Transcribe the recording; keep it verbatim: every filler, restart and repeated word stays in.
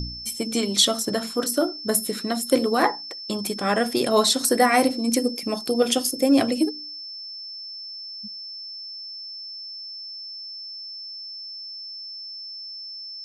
تدي للشخص ده فرصة، بس في نفس الوقت انتي تعرفي هو الشخص ده عارف ان انتي كنت مخطوبة لشخص تاني قبل كده.